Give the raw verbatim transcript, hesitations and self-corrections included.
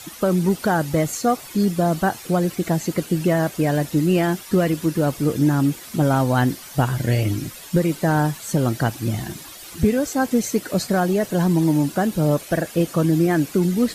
pembuka besok di babak kualifikasi ketiga Piala Dunia dua ribu dua puluh enam melawan Bahrain. Berita selengkapnya. Biro Statistik Australia telah mengumumkan bahwa perekonomian tumbuh